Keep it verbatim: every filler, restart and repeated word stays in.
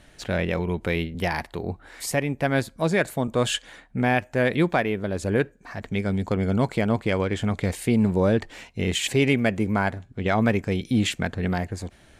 egy európai gyártó. Szerintem ez azért fontos, mert jó pár évvel ezelőtt, hát még amikor még a Nokia Nokia volt, és a Nokia finn volt, és félig meddig már ugye amerikai is, mert hogy a Microsoft